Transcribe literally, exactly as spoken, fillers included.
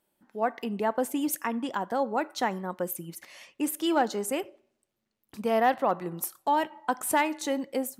what India perceives and the other what China perceives. इसकी वजह से there are problems. और Aksai Chin is